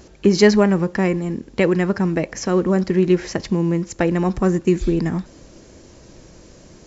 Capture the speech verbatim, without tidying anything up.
is just one of a kind and that would never come back. So I would want to relive such moments, but in a more positive way now.